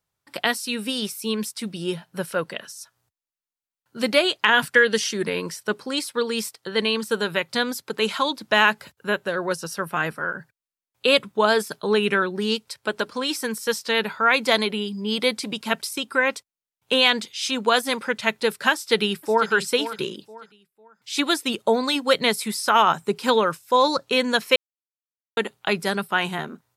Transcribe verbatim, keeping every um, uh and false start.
S U V seems to be the focus. The day after the shootings, the police released the names of the victims, but they held back that there was a survivor. It was later leaked, but the police insisted her identity needed to be kept secret, and she was in protective custody for her safety. She was the only witness who saw the killer full in the face and could identify him.